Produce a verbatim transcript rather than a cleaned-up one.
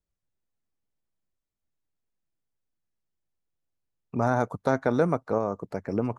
ما كنت هكلمك اه كنت هكلمك